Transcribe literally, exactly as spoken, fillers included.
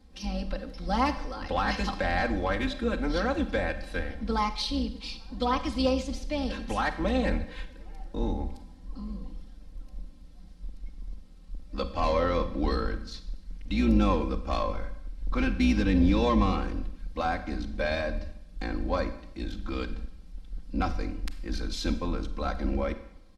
Okay, but a black light. Black is bad, white is good, and there are other bad things. Black sheep. Black is the ace of spades. Black man. Ooh. Ooh. The power of words. Do you know the power? Could it be that in your mind, black is bad and white is good? Nothing is as simple as black and white.